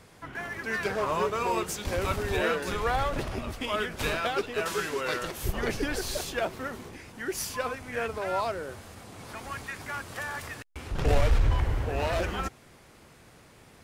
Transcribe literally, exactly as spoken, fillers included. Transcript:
Dude, there are oh no, it's just everywhere. You're drowning me. You're drowning everywhere. You're just shoving. You're shoving me out of the water. Someone just got tagged. What? What?